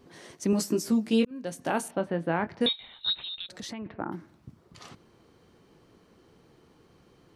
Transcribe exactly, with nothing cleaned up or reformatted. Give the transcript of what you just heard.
Sie mussten zugeben, dass das, was er sagte, geschenkt war.